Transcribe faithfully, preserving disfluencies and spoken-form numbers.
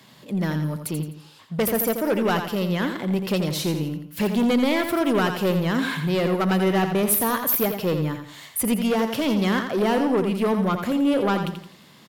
na noti. Besa cia bũrũri wa Kenya ni Kenya shilling. Bengi nene ya bũrũri wa Kenya ni yarũgamagĩrĩra mbeca cia Kenya. Ciringi ya Kenya yarugũririo mwaka-inĩ wa